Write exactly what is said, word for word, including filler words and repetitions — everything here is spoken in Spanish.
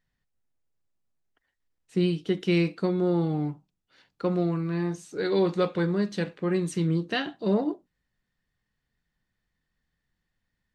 Sí, que quede como, como unas, eh, o la podemos echar por encimita o